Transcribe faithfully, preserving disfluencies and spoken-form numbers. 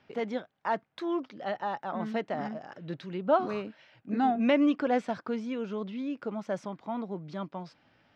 C'est-à-dire à tout, à, à, en mmh, fait, à, mmh. à, de tous les bords. Oui. Non. Même Nicolas Sarkozy aujourd'hui commence à s'en prendre aux bien-pensants.